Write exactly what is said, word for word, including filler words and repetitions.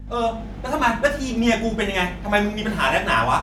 เออแล้วทำไมแล้วทีเมียกูเป็นยังไงทำไมมึงมีปัญหาแน่หนาวะ